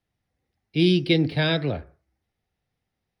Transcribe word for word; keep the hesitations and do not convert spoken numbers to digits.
Eagan Cadler.